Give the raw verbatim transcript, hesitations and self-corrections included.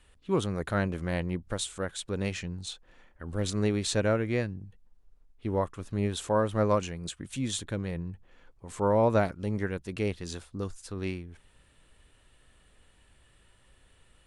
He wasn't the kind of man you pressed for explanations, and presently we set out again. He walked with me as far as my lodgings, refused to come in, but for all that lingered at the gate as if loath to leave.